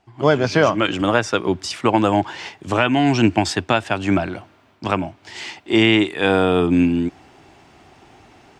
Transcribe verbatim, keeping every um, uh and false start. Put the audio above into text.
Oui, bien sûr. Je, je m'adresse au petit Florent d'avant. Vraiment, je ne pensais pas faire du mal. Vraiment. Et... Euh,